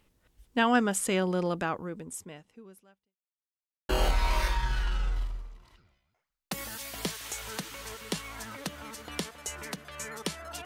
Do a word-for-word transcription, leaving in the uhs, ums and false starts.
Now I must say a little about Reuben Smith, who was left...